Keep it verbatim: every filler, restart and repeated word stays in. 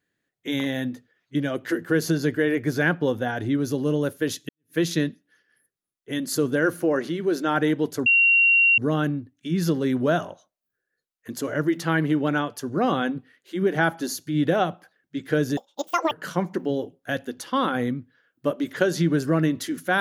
And, you know, Chris is a great example of that. He was a little efficient. And so therefore he was not able to run easily well. And so every time he went out to run, he would have to speed up because it felt comfortable at the time, but because he was running too fast,